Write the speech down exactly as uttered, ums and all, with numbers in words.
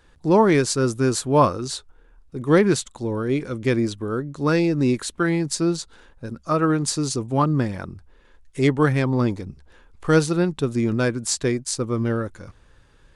Glorious as this was, the greatest glory of Gettysburg lay in the experiences and utterances of one man, Abraham Lincoln, President of the United States of America.